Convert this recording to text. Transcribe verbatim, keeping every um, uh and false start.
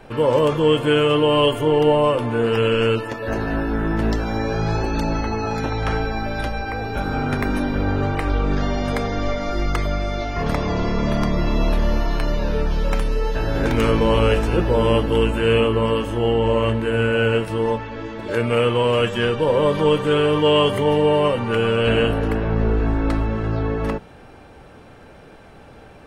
Todos los hombres Llevados de los hombres, y me lo llevado de los hombres.